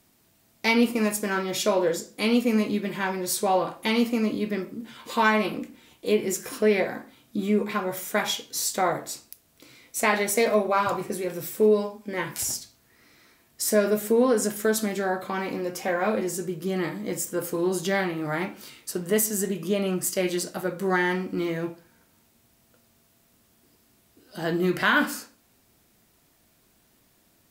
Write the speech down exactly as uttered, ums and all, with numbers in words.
anything that's been on your shoulders, anything that you've been having to swallow, anything that you've been hiding, it is clear. You have a fresh start. Sag, I say, oh wow, because we have the Fool next. So the Fool is the first major arcana in the tarot. It is the beginner. It's the Fool's journey, right? So this is the beginning stages of a brand new, a new path.